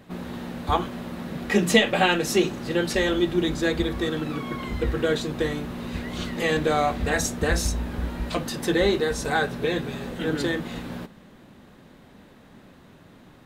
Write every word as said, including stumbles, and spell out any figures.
I'm content behind the scenes. You know what I'm saying? Let me do the executive thing. Let me do the, the production thing. And uh, that's that's up to today. That's how it's been, man. You know mm-hmm. what I'm saying?